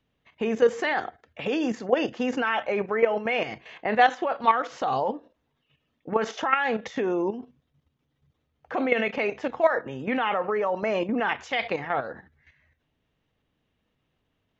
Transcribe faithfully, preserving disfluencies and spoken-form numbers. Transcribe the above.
He's a simp. He's weak. He's not a real man. And that's what Marsau was trying to communicate to Courtney. You're not a real man. You're not checking her.